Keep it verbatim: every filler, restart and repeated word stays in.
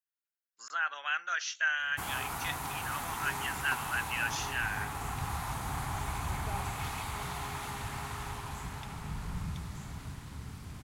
زدومند داشتن یا اینکه اینا با هم یه زدومندی داشتن؟